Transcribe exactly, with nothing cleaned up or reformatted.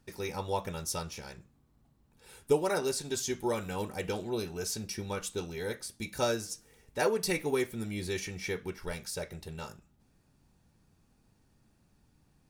Basically, I'm walking on sunshine. Though when I listen to Superunknown, I don't really listen too much to the lyrics because that would take away from the musicianship, which ranks second to none.